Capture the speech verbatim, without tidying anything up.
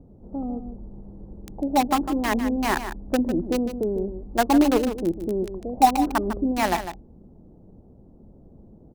เออกูคงต้องทำงานที่เนี่ยจนถึงสิ้นปีแล้วก็ไม่รู้อีกกี่ปีกูคงต้องทำที่เนี่ยแหละ